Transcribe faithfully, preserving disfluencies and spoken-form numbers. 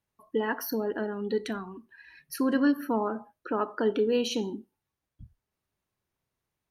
black soil around the town, suitable for crop cultivation.